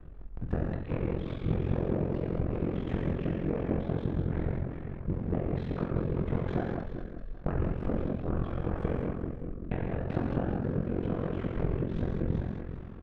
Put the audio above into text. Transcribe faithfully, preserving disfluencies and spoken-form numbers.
That is